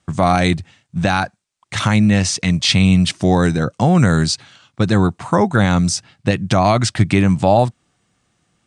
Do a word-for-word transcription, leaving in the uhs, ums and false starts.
provide that kindness and change for their owners, but there were programs that dogs could get involved